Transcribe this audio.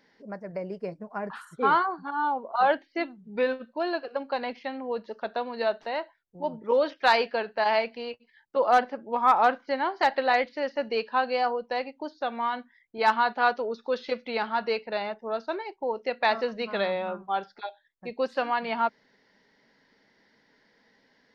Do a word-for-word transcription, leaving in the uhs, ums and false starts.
मतलब दिल्ली कह लूं, अर्थ से। हाँ हाँ, अर्थ से अच्छा। बिल्कुल एकदम कनेक्शन हो खत्म हो जाता है। वो वो रोज ट्राई करता है कि, तो अर्थ वहां अर्थ से ना सैटेलाइट से ऐसे देखा गया होता है कि कुछ सामान यहाँ था तो उसको शिफ्ट यहाँ देख रहे हैं, थोड़ा सा ना एक होते हैं हाँ पैचेस दिख हाँ रहे हैं हाँ। मार्स का, कि कुछ अच्छा। सामान यहाँ